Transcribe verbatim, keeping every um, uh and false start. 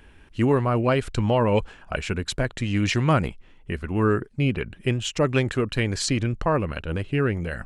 You were my wife tomorrow, I should expect to use your money, if it were needed, in struggling to obtain a seat in Parliament and a hearing there.